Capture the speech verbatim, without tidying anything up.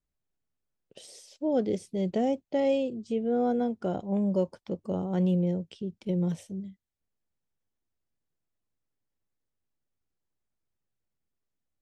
そうですね。大体自分はなんか音楽とかアニメを聞いてますね。